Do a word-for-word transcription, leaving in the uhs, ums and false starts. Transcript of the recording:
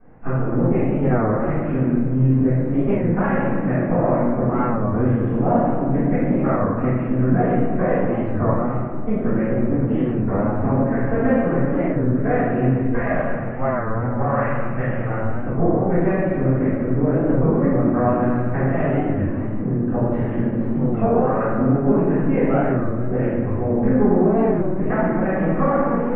我们建议要采取以在时间内来保证我们的数码我们建议要采取来在这个 implementing these laws on the several senses that is fair where right that the whole potential effects of what the voting on products has added in politicians tolerance and what the theories of the whole people ways of the calculating process